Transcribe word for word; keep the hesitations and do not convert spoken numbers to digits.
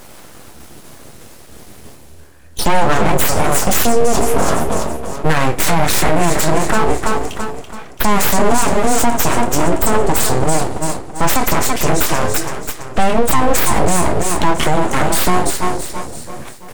所以我们此心念佛，乃至是念成功，就是念不是讲人中的实念，不是讲实讲，人中实念都可以达成。